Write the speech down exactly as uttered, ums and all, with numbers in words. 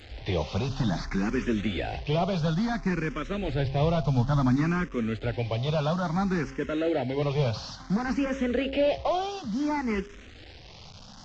te ofrece las claves del día. Claves del día que repasamos a esta hora como cada mañana con nuestra compañera Laura Hernández. ¿Qué tal, Laura? Muy buenos días. Buenos días, Enrique. Hoy día en el